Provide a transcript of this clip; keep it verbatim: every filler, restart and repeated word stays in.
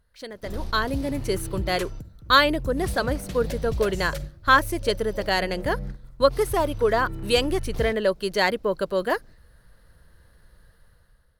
క్షణతను ఆలింగనం చేసుకుంటారు. ఆయనకున్న సమయస్ఫూర్తితో కూడిన హాస్య చతురత కారణంగా ఒక్కసారి కూడా వ్యంగ్య చిత్రణలోకి జారిపోకపోగా